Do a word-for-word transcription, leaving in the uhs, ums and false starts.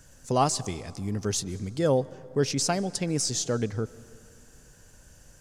philosophy at the University of McGill, where she simultaneously started her